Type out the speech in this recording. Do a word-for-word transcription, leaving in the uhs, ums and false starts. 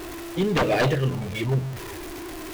in der weiteren Umgebung